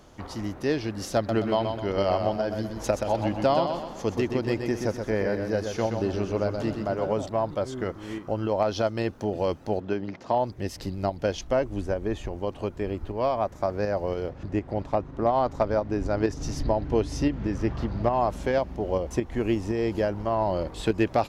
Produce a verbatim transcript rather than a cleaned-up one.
Utilité, je dis simplement qu'à mon avis, ça prend du temps. Il faut déconnecter cette réalisation des Jeux Olympiques, malheureusement, parce qu'on ne l'aura jamais pour, pour deux mille trente. Mais ce qui n'empêche pas que vous avez sur votre territoire, à travers des contrats de plan, à travers des investissements possibles, des équipements à faire pour sécuriser également ce département.